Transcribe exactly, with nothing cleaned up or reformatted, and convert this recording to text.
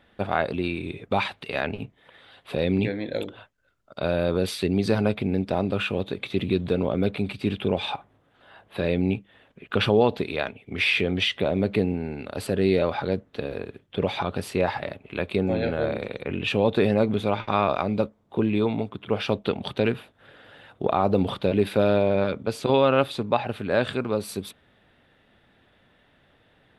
عائلي بحت يعني، فاهمني. جميل قوي. آه بس الميزة هناك ان انت عندك شواطئ كتير جدا واماكن كتير تروحها، فاهمني. كشواطئ يعني، مش مش كأماكن أثرية أو حاجات آه، تروحها كسياحة يعني. لكن ايوه فهمت. آه، الشواطئ هناك بصراحة عندك كل يوم ممكن تروح شاطئ مختلف وقعدة مختلفة، بس هو نفس البحر في الآخر بس.